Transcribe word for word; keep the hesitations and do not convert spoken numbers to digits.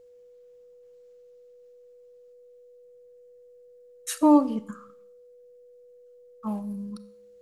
추억이다. 어,